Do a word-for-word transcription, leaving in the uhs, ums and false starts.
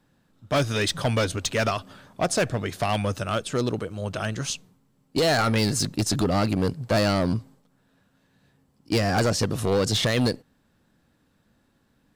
both of these combos were together, I'd say probably Farnworth and Oates are a little bit more dangerous. Yeah, I mean, it's a, it's a good argument. They, um, yeah, as I said before, it's a shame that